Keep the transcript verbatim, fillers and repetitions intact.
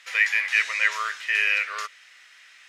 they didn't get when they were a kid, or